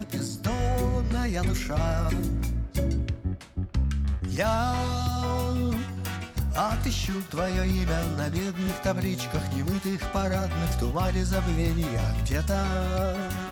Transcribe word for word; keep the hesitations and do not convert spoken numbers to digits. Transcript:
бездонная душа. Я отыщу твое имя на медных табличках, немытых парадных в тумане забвения где-то.